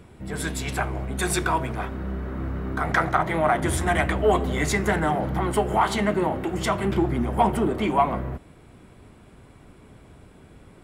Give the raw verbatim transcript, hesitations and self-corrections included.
就是局长哦，你真是高明啊！刚刚打电话来就是那两个卧底，现在呢哦，他们说发现那个哦毒枭跟毒品的放住的地方啊。